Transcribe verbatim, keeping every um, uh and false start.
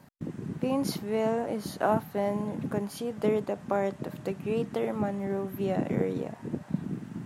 Painesville is often considered a part of the Greater Monrovia area.